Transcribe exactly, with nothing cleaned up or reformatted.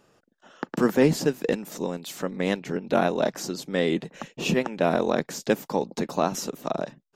Pervasive influence from Mandarin dialects has made Xing dialects difficult to classify.